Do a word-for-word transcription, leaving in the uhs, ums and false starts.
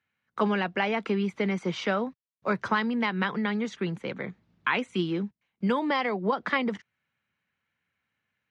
como la playa que viste en ese show, or climbing that mountain on your screensaver. I see you. No matter what kind of